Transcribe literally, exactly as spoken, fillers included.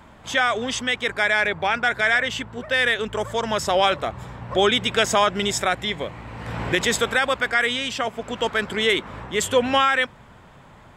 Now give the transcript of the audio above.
Cea un șmecher care are bani, dar care are și putere într-o formă sau alta, politică sau administrativă. Deci este o treabă pe care ei și-au făcut-o pentru ei. Este o mare